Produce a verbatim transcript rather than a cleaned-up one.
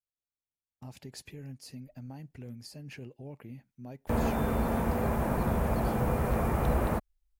After experiencing a mind-blowing sensual orgy, Mike was shown around the apartment.